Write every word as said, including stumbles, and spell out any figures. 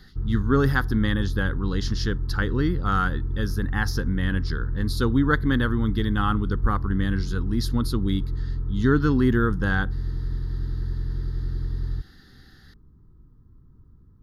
you really have to manage that relationship tightly uh, as an asset manager. And so we recommend everyone getting on with their property managers at least once a week. You're the leader of that.